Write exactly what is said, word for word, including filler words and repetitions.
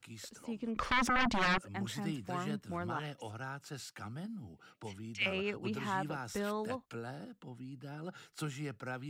So you can close our deals and transform more lives. Today we have Bill